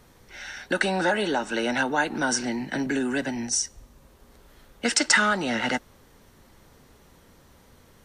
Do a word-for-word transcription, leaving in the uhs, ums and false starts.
looking very lovely in her white muslin and blue ribbons. If Titania had